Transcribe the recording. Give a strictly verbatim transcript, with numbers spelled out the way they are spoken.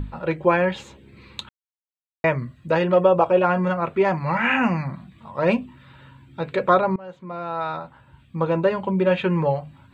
requires M. Dahil mababa, kailangan mo ng R P M. Okay? At para mas ma maganda yung kombinasyon mo,